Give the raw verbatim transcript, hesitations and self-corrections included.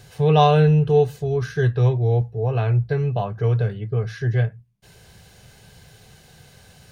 弗劳恩多夫是德国勃兰登堡州的一个市镇。